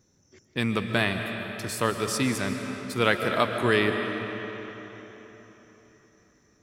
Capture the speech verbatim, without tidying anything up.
in the bank to start the season so that I could upgrade